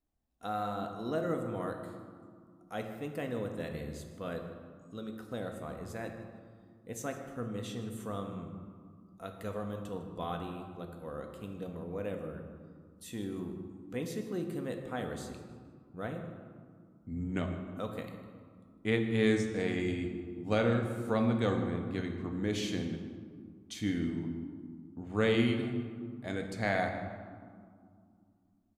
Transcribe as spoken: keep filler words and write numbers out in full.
Uh, letter of marque. I think I know what that is, but let me clarify. Is that, it's like permission from a governmental body, like, or a kingdom or whatever, to basically commit piracy, right? No. Okay. It is a letter from the government giving permission to raid and attack